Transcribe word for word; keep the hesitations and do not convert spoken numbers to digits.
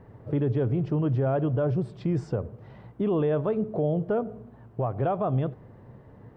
Feira dia vinte e um no Diário da Justiça e leva em conta o agravamento